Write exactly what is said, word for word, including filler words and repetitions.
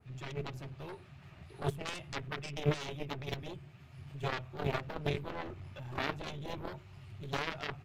Enjoy भी कर सकते हो। उसमें एक्टिविटी आएगी कभी अभी जो आपको यहाँ पर बिल्कुल हो जाएगी वो, ये आप